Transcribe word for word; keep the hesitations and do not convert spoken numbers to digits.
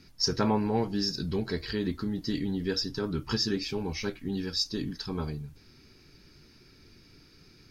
Cet amendement vise donc à créer des comités universitaires de présélection dans chaque université ultramarine.